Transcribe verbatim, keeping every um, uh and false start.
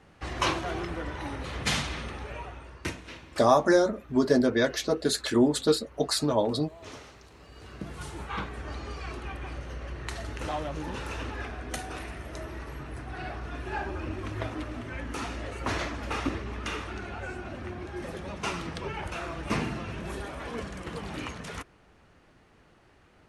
Gabler wurde in der Werkstatt des Klosters Ochsenhausen